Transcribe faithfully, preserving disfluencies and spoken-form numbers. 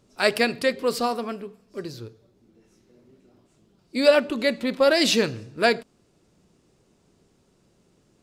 I can take prasadam and do. What is it? You have to get preparation. Like